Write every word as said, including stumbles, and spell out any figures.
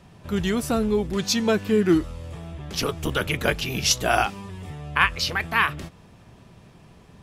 硫酸をぶちまける。ちょっとだけ課金した。あ、しまった。